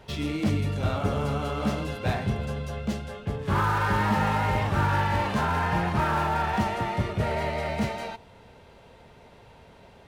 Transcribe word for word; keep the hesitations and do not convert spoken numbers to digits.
She comes back. Hi, hi, hi, hi there.